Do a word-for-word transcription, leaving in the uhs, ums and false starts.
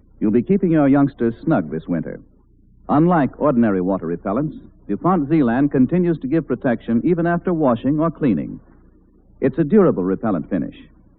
You'll be keeping your youngsters snug this winter. Unlike ordinary water repellents, DuPont Zealand continues to give protection even after washing or cleaning. It's a durable repellent finish.